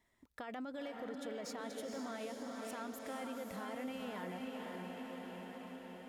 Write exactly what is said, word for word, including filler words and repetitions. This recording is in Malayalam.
കടമകളെക്കുറിച്ചുള്ള ശാശ്വതമായ സാംസ്കാരിക ധാരണയെയാണ്